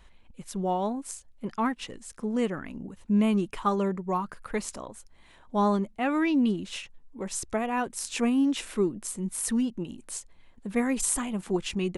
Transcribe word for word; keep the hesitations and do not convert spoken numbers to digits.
its walls and arches glittering with many-colored rock crystals, while in every niche were spread out strange fruits and sweetmeats, the very sight of which made the